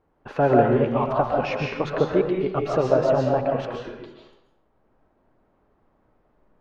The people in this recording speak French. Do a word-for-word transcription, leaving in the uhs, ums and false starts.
Faire le lien entre approche microscopique et observation macroscopique.